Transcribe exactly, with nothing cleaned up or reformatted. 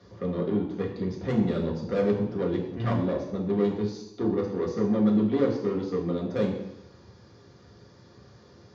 från några utvecklingspengar något sånt där. Jag vet inte vad det riktigt kallas, men det var inte stora stora summor, men det blev större summor än tänkt.